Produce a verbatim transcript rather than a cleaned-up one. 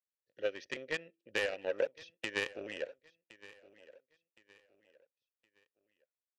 lo distinguen de amolets y de huías.